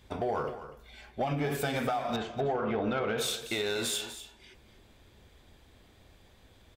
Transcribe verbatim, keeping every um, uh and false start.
the board. One good thing about this board you'll notice is